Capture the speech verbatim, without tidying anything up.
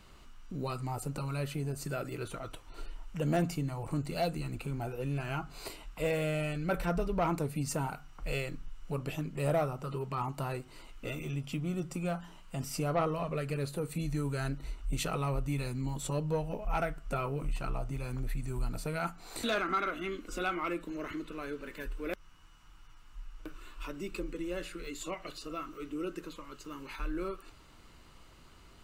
waad maasanta walaashayda sidaad ila socoto dhamaantiina runtii aad ayaan kaga mahad celinayaa een marka haddaad u baahan tahay fiisaha een warbixin dheeraad haddaad u baahan tahay eligibility-ga en siyaabaha loo apply gareysto videogan insha Allah hadii laadmo soo booqo arag daawo insha Allah hadii laadmo videogan asaga bismillahir rahmanir rahim assalamu alaykum wa rahmatullahi wa barakatuh haddii kambariyashu ay soo codsadaan oo dawladda ka soo codsadaan waxa loo